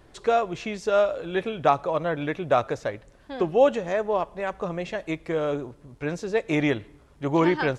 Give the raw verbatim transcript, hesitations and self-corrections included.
उसका she is a little dark on a little darker side, तो वो जो है वो अपने आप को हमेशा एक प्रिंसेस है एरियल जो गोरी प्रिंसेस